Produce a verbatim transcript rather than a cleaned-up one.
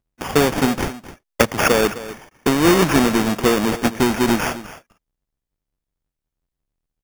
important episode. The reason it is important is because it is